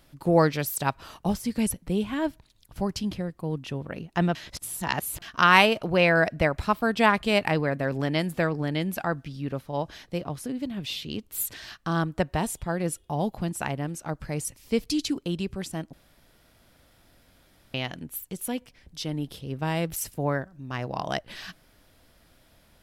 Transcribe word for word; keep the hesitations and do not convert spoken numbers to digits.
gorgeous stuff. Also, you guys, they have fourteen karat gold jewelry. I'm obsessed. I wear their puffer jacket. I wear their linens. Their linens are beautiful. They also even have sheets. Um, the best part is all Quince items are priced fifty to eighty percent. And it's like Jenny K vibes for my wallet.